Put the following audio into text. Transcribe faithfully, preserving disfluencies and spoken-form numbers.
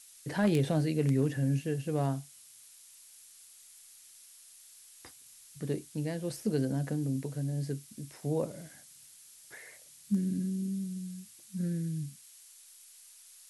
它也算是一个旅游城市，是吧？不对，你刚才说四个人，那根本不可能是普洱。嗯嗯。